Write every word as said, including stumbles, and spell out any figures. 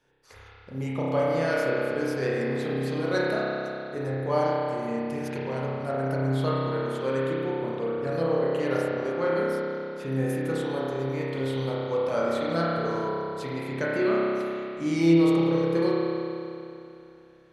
Mi compañía se le ofrece un servicio de renta en el cual, eh, tienes que pagar una renta mensual por el uso del equipo. Cuando ya no lo requieras, lo devuelves. Si necesitas un mantenimiento, es una cuota adicional, pero significativa. Y nos comprometemos